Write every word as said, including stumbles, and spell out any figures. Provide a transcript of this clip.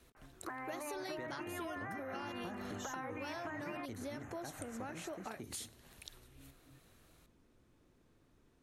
Wrestling, boxing, and karate are well-known examples for martial arts.